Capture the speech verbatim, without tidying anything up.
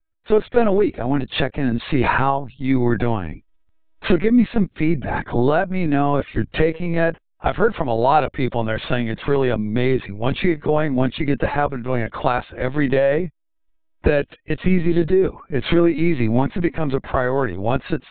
So it's been a week. I want to check in and see how you were doing. So give me some feedback. Let me know if you're taking it. I've heard from a lot of people, and they're saying it's really amazing. Once you get going, once you get the habit of doing a class every day, that it's easy to do. It's really easy. Once it becomes a priority, once it's